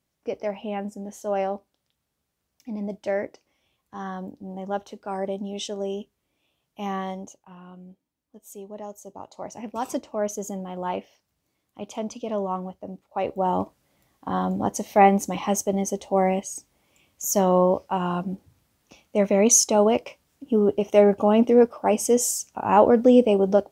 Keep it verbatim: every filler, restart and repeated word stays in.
get their hands in the soil and in the dirt. Um, and they love to garden usually. And um, let's see, what else about Taurus? I have lots of Tauruses in my life. I tend to get along with them quite well. Um, lots of friends. My husband is a Taurus. So um, they're very stoic. You, if they're going through a crisis outwardly, they would look